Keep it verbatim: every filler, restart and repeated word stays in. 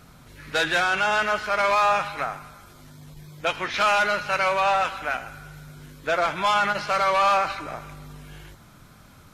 د جانان سره واخله د خوشحاله سره واخله د رحمان سره واخله